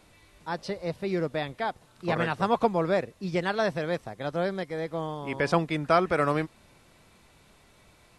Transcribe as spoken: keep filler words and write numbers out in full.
H F European Cup. Y correcto. Amenazamos con volver y llenarla de cerveza, que la otra vez me quedé con... Y pesa un quintal, pero no me...